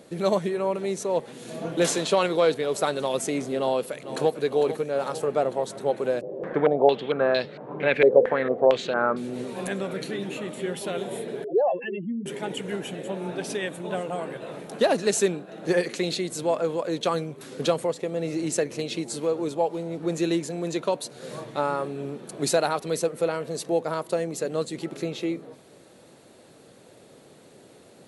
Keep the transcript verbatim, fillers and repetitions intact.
You know, you know what I mean? So, listen, Sean Maguire's been outstanding all season, you know. If he come up with a goal, he couldn't have asked for a better person to come up with a, the winning goal to win a, an F A Cup final for us. Um, and another clean sheet for yourself. Yeah. And a huge contribution from the save from Daryl Horgan. Yeah, listen, uh, clean sheets is what, uh, what John, when John first came in, he, he said clean sheets is what, was what win, wins your leagues and wins your cups. Um, we said at half time, myself and Phil Arrington spoke at half time, he said, no, you keep a clean sheet.